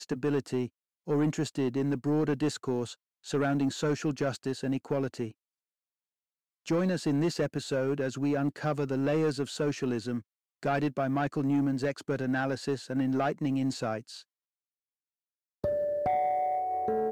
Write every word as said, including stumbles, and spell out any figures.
stability, or interested in the broader discourse surrounding social justice and equality. Join us in this episode as we uncover the layers of socialism, guided by Michael Newman's expert analysis and enlightening insights.